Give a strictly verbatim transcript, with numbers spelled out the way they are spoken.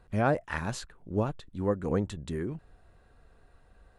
May I ask what you are going to do?